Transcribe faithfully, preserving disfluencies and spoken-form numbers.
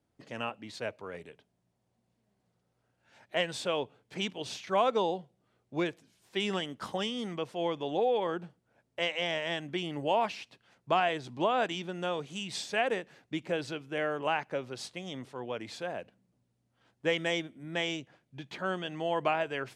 cannot be separated. And so people struggle with feeling clean before the Lord and, and being washed by His blood, even though He said it, because of their lack of esteem for what He said. They may, may determine more by their